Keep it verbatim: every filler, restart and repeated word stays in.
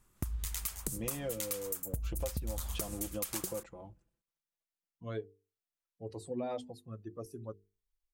Mais euh, bon, je sais pas s'ils vont sortir un nouveau bientôt ou quoi, tu vois. Ouais. Bon, de toute façon, là, je pense qu'on a dépassé le mois